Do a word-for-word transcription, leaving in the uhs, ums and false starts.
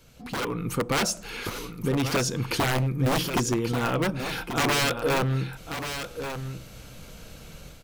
hier unten verpasst, wenn ich das im Kleinen nicht gesehen habe. Aber, ähm, aber ähm,